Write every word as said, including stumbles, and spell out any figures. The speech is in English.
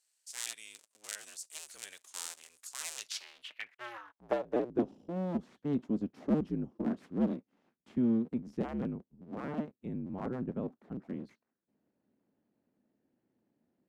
society where there's income inequality and climate change. And the, the whole speech was a Trojan horse, really, to examine why in modern developed countries